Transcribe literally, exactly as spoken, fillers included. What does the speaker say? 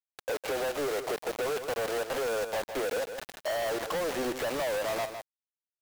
c'è da dire che se dovessero riaprire le frontiere, eh, il covid diciannove non ha